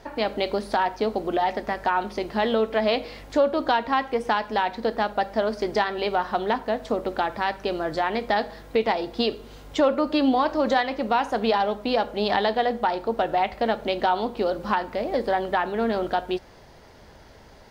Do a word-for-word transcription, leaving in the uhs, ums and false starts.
ने अपने कुछ साथियों को बुलाया तथा काम से घर लौट रहे छोटू काठात के साथ लाठियों तथा पत्थरों से जानलेवा हमला कर छोटू काठात के मर जाने तक पिटाई की। छोटू की मौत हो जाने के बाद सभी आरोपी अपनी अलग अलग बाइकों पर बैठकर अपने गांवों की ओर भाग गए। इस दौरान ग्रामीणों ने उनका पीछा